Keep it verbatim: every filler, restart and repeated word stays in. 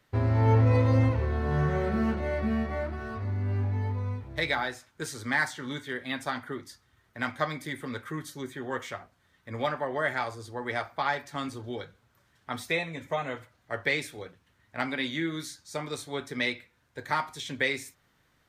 Hey guys, this is Master Luthier Anton Kreutz, and I'm coming to you from the Kreutz Luthier Workshop in one of our warehouses where we have five tons of wood. I'm standing in front of our base wood, and I'm going to use some of this wood to make the competition base.